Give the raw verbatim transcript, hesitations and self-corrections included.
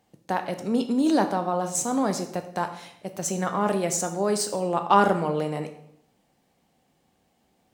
että, että mi, millä tavalla sä sanoisit, että, että siinä arjessa voisi olla armollinen